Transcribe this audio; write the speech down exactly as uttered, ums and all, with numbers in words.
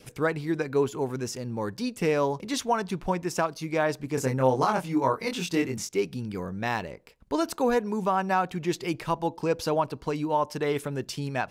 thread here that goes over this in more detail, and just wanted to point this out to you guys because I know a lot of you are interested in staking your Matic. But let's go ahead and move on now to just a couple clips I want to play you all today from the team at